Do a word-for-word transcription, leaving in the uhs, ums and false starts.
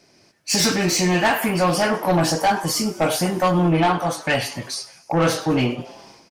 Se subvencionarà fins al zero coma setanta-cinc per cent del nominal dels préstecs corresponent.